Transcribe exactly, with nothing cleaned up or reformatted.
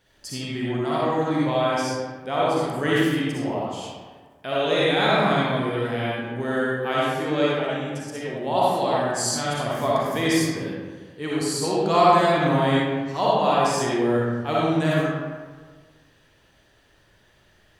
Team B were not overly biased. That was a great feat to watch. L A and Anaheim, on the other hand, where I feel like I need to take a waffle iron and smash my fucking face with it. It was so goddamn annoying how biased they were. I will never...